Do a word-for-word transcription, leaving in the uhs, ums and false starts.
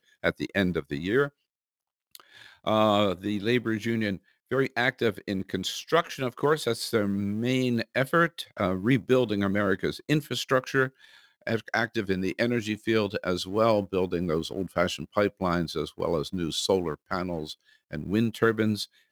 at the end of the year. Uh, the laborers union, very active in construction, of course. That's their main effort, uh, rebuilding America's infrastructure, active in the energy field as well, building those old-fashioned pipelines as well as new solar panels and wind turbines.